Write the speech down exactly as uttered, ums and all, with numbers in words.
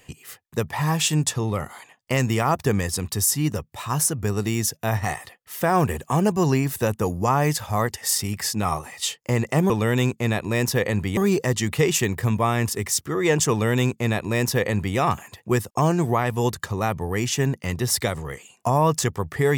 the passion to learn, and the optimism to see the possibilities ahead. Founded on a belief that the wise heart seeks knowledge. And Emory Learning in Atlanta and Beyond. Emory Education combines experiential learning in Atlanta and beyond with unrivaled collaboration and discovery, all to prepare